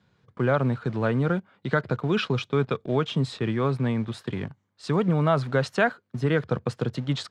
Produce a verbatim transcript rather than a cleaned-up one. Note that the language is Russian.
популярные хедлайнеры и как так вышло, что это очень серьезная индустрия. Сегодня у нас в гостях директор по стратегической